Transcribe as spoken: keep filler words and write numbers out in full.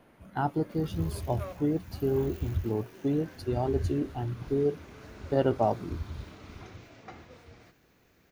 Applications of queer theory include queer theology and queer pedagogy.